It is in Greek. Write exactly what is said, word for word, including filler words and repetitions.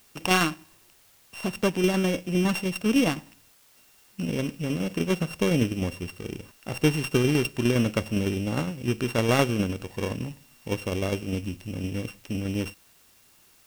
σε αυτό που λέμε δημόσια ιστορία. Για, για μένα ακριβώς αυτό είναι η δημόσια ιστορία. Αυτές οι ιστορίες που λέμε καθημερινά, οι οποίες αλλάζουν με τον χρόνο, όσο αλλάζουν και οι κοινωνίες, κοινωνίες